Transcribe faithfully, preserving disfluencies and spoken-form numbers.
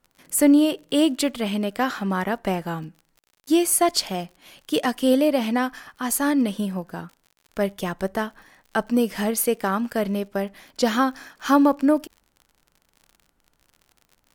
सुनिए एकजुट रहने का हमारा पैगाम। ये सच है कि अकेले रहना आसान नहीं होगा, पर क्या पता अपने घर से काम करने पर, जहाँ हम अपनों